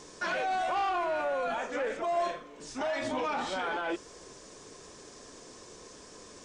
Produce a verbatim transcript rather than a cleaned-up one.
Oh! I just smoke. Smoke.